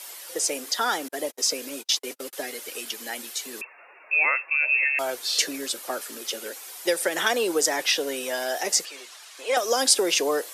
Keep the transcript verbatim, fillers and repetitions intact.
at the same time, but at the same age. They both died at the age of ninety-two. What? Two years apart from each other. Their friend Hani was actually uh, executed. You know, long story short,